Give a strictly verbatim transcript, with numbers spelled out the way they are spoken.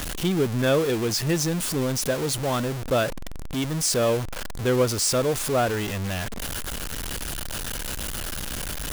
he would know it was his influence that was wanted, but even so, there was a subtle flattery in that.